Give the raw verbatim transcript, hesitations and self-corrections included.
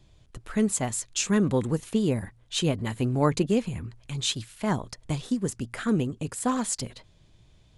The princess trembled with fear. She had nothing more to give him, and she felt that he was becoming exhausted.